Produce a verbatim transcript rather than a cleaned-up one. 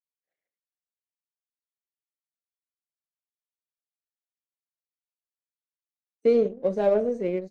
Sí, o sea, vas a seguir